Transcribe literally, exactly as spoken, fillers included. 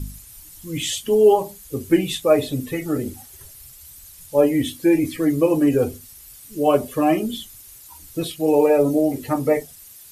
restore the B-space integrity. I use thirty-three millimeter wide frames. This will allow them all to come back